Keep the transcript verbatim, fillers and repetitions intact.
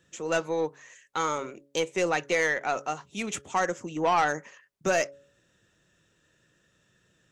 level um and feel like they're a, a huge part of who you are, but